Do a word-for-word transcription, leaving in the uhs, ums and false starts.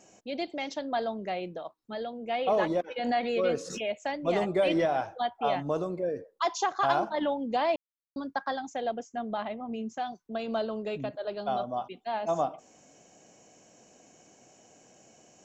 You did mention Malunggay, Doc. Malunggay, oh, lagi yeah, ko naririnig. Saan Malunggay, yan? Yeah. What, yeah. Um, Malunggay. At saka huh? ang Malunggay. Pumunta ka lang sa labas ng bahay mo, minsan may malunggay ka talagang mapupitas. Tama.